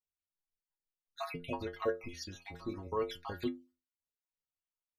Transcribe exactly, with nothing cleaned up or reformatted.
Other public art pieces include works by